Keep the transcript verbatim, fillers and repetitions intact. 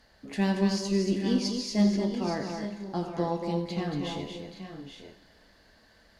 travels through the east-central part of Balkan Township.